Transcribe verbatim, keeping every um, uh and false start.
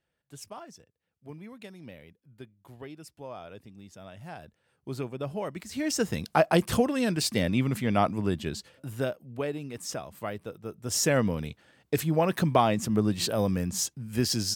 despise it. When we were getting married, the greatest blowout I think Lisa and I had was over the whore. Because here's the thing. I, I totally understand, even if you're not religious, the wedding itself, right? The, the, the ceremony. If you want to combine some religious elements, this is